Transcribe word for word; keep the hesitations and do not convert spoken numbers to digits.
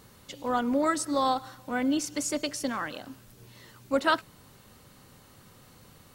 or on Moore's Law or any specific scenario. We're talking